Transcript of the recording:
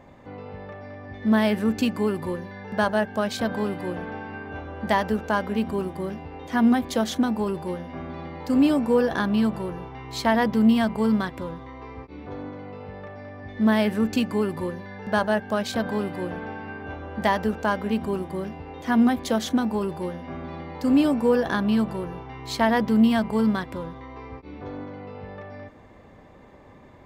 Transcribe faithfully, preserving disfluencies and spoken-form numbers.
মায়ের রুটি গোল গোল, বাবার পয়সা গোল গোল, দাদুর পাগড়ি গোল গোল, ঠাম্মার চশমা গোল গোল, তুমিও গোল আমিও গোল, সারা দুনিয়া গোল মাটল। মায়ের রুটি গোল গোল, বাবার পয়সা গোল গোল, দাদুর পাগড়ি গোল গোল, ঠাম্মার চশমা গোল গোল, তুমিও গোল আমিও গোল, সারা দুনিয়া গোল মাটল।